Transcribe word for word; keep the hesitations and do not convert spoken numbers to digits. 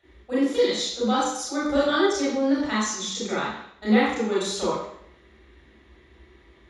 When finished, the busts were put on a table in the passage to dry, and afterwards stored.